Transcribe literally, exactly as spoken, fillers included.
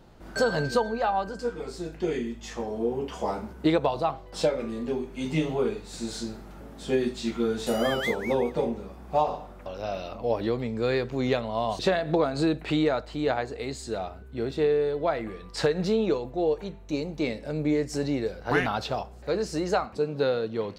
这很重要啊！这这个是对于球团一个保障，下个年度一定会实施。所以几个想要走漏洞的啊，好的哇，有敏哥也不一样了哦。现在不管是 P 啊、T 啊还是 S 啊，有一些外援曾经有过一点点 N B A 资历的，他就拿翘。可是实际上真的有